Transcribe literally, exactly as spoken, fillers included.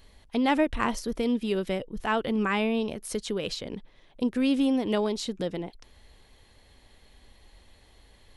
I never passed within view of it without admiring its situation, and grieving that no one should live in it.